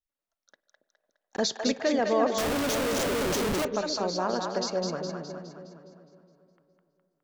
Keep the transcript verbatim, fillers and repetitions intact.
Explica llavors una solució possible per salvar l'espècie humana.